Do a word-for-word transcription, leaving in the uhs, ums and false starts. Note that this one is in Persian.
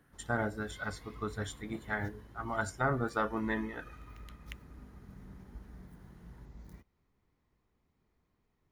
بیشتر ازش از خودگذشتگی کرده، اما اصلاً به زبون نمیاره.